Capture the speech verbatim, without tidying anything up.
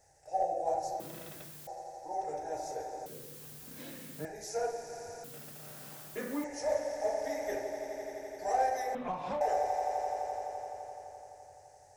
Paul Watson wrote an essay, and he said, if we took a vegan driving a Hummer